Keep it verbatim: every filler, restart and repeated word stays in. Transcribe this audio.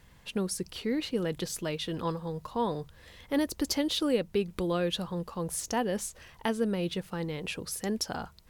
national security legislation on Hong Kong, and it's potentially a big blow to Hong Kong's status as a major financial centre.